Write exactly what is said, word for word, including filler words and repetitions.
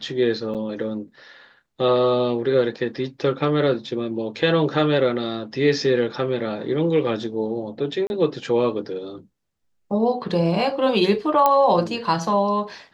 측에서 이런 어, 우리가 이렇게 디지털 카메라도 있지만 뭐 캐논 카메라나 디에스엘알 카메라 이런 걸 가지고 또 찍는 것도 좋아하거든. 어, 그래? 그럼 일부러 어디 가서